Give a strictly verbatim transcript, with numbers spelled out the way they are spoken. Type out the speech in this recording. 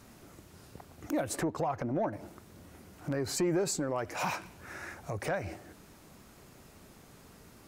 You know, it's two o'clock in the morning. And they see this and they're like, ah, okay.